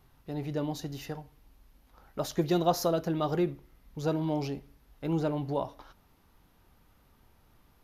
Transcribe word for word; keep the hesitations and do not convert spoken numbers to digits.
Bien évidemment, c'est différent. Lorsque viendra Salat al-Maghrib, nous allons manger et nous allons boire.